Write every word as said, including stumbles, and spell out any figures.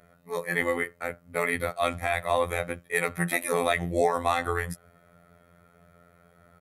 Well, anyway, we, I don't need to unpack all of that, but in a particular, like, warmongering